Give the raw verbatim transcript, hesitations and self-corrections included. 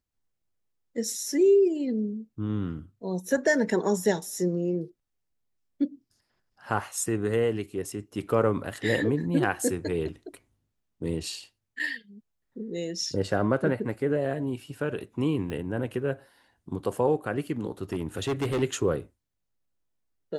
الصين. امم اه تصدق انا كان قصدي على الصينيين. هحسبها لك يا ستي، كرم اخلاق مني هحسبها لك. ماشي. ماشي. ماشي، عامة احنا كده يعني في فرق اتنين، لان انا كده متفوق عليكي بنقطتين، فشدي حيلك شوية.